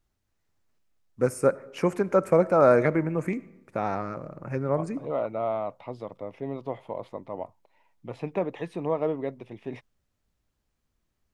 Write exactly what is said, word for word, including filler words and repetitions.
بس شفت انت اتفرجت على غبي منه فيه بتاع هاني آه، رمزي؟ ايوه، ده تهزر، ده الفيلم ده تحفه اصلا طبعا. بس انت بتحس ان هو غبي بجد في الفيلم.